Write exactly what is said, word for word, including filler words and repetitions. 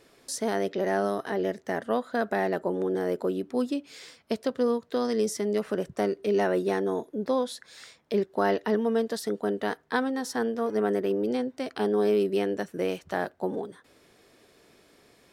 Se ha declarado alerta roja para la comuna de Collipulli, esto producto del incendio forestal El Avellano dos, el cual al momento se encuentra amenazando de manera inminente a nueve viviendas de esta comuna.